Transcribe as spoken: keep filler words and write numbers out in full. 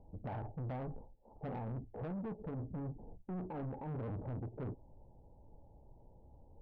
Datenbank von einem Kontokunden in einen anderen Kontokunden.